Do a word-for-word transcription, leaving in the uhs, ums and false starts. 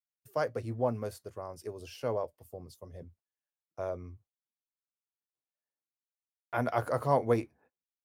fight, but he won most of the rounds. It was a show-out performance from him. Um, and I, I can't wait.